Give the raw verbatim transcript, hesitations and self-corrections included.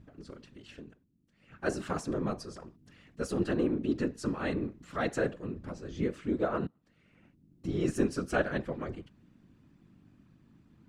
sollte, wie ich finde. Also fassen wir mal zusammen. Das Unternehmen bietet zum einen Freizeit- und Passagierflüge an. Die sind zurzeit einfach mal gegeben.